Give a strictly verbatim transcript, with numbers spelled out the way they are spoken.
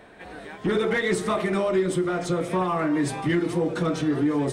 You're the biggest fucking audience we've had so far in this beautiful country of yours.